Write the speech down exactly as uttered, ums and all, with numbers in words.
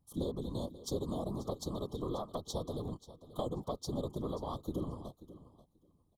ലേബലിന് ചെറുനാരങ്ങ പച്ച നിറത്തിലുള്ള പശ്ചാത്തലവും കടും പച്ച നിറത്തിലുള്ള വാക്കുകളുമുണ്ട്.